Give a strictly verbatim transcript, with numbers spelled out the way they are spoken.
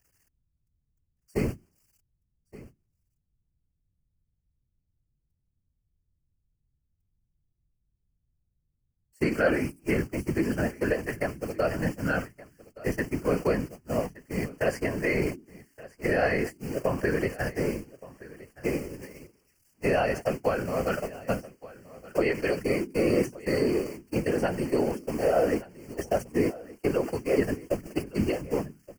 Sí, claro, y, y el principio es un excelente ejemplo que acabas de mencionar, ese tipo de cuentos, ¿no? Que trasciende edades y rompe brechas de, de, de edades tal cual, ¿no? Tal cual, ¿no? Oye, pero que, que este, qué interesante y qué gusto me da de estás de qué loco que hayas visto el tiempo